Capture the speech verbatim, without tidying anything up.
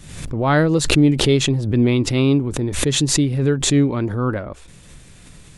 The wireless communication has been maintained with an efficiency hitherto unheard of.